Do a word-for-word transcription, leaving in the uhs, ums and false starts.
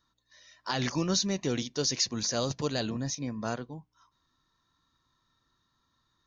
Algunos meteoritos expulsados por la Luna sin embargo.